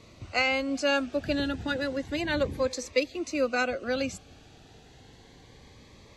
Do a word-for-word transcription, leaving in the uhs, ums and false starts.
and um, booking an appointment with me, and I look forward to speaking to you about it really